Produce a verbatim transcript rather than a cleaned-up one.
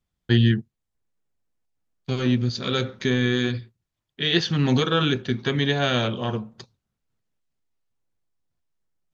طيب. طيب أسألك آه، إيه اسم المجرة اللي بتنتمي لها الأرض؟